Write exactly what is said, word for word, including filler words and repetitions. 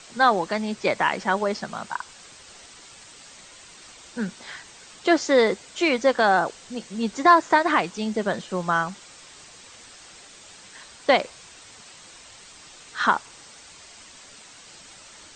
那我跟你解答一下为什么吧。嗯，就是据这个，你你知道《山海经》这本书吗？对，好。